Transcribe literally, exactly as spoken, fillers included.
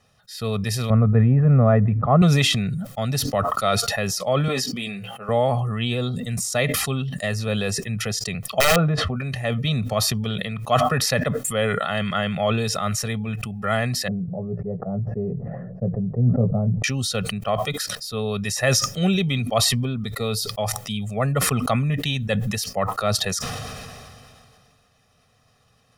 So this is one of the reasons why the conversation on this podcast has always been raw, real, insightful, as well as interesting. All this wouldn't have been possible in corporate setup where I'm I'm always answerable to brands, and obviously I can't say certain things or can't choose certain topics. So this has only been possible because of the wonderful community that this podcast has